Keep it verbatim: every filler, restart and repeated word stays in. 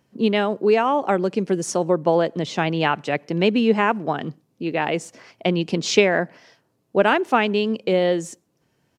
You know, we all are looking for the silver bullet and the shiny object, and maybe you have one, you guys, and you can share. What I'm finding is